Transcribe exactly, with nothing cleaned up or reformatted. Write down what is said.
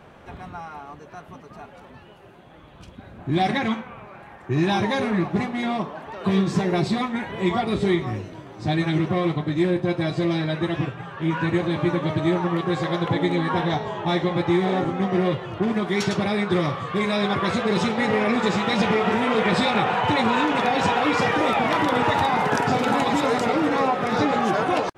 Largaron, largaron el premio consagración Edgardo Swing. Salen agrupados los competidores, trata de hacer la delantera por interior del pista. Competidor número tres sacando pequeña ventaja al competidor número uno que echa para adentro. En la demarcación de los cien metros, la lucha es intensa por la primera ubicación. tres de uno, cabeza a cabeza, tres, con amplia ventaja.